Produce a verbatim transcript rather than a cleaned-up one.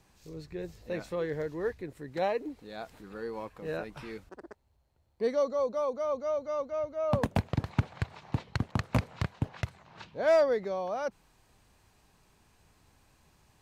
It was good. Thanks yeah. for all your hard work and for guiding. Yeah, you're very welcome. Yeah. Thank you. Okay, go, go, go, go, go, go, go, go. There we go. That's